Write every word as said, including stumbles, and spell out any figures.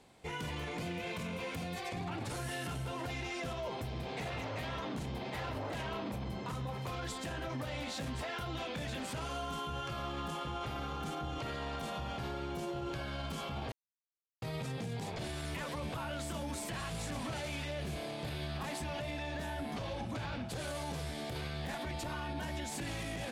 I'm turning up the radio, A M, F M. I'm a first generation television son. Everybody's so saturated, isolated and programmed too. Every time that you see it,